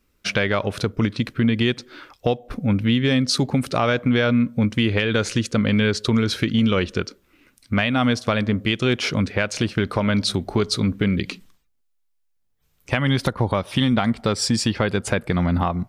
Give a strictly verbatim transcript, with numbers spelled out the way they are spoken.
Steiger auf der Politikbühne geht, ob und wie wir in Zukunft arbeiten werden und wie hell das Licht am Ende des Tunnels für ihn leuchtet. Mein Name ist Valentin Petritsch und herzlich willkommen zu Kurz und Bündig. Herr Minister Kocher, vielen Dank, dass Sie sich heute Zeit genommen haben.